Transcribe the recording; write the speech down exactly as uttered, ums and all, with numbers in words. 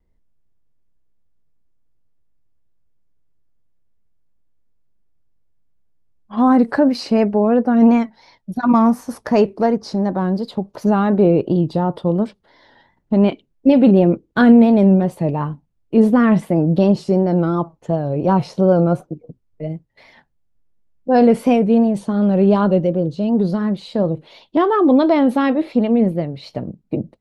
Harika bir şey. Bu arada hani zamansız kayıtlar içinde bence çok güzel bir icat olur. Hani ne bileyim annenin mesela izlersin gençliğinde ne yaptı, yaşlılığı nasıl gitti. Böyle sevdiğin insanları yad edebileceğin güzel bir şey olur. Ya ben buna benzer bir film izlemiştim.